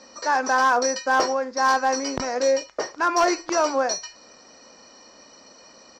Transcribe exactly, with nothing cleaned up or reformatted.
Kanda wita wonja da mi mere na mo ikio mwe